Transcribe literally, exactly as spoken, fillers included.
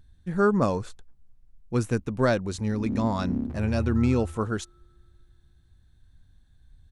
her most was that the bread was nearly gone and another meal for her